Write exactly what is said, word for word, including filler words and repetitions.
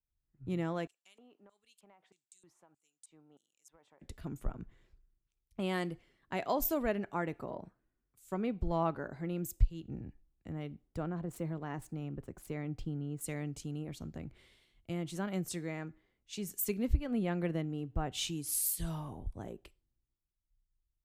You know, like any nobody can actually do something to me is where it started to come from. And I also read an article from a blogger. Her name's Peyton, and I don't know how to say her last name, but it's like Sarantini, Sarantini or something. And she's on Instagram. She's significantly younger than me, but she's so like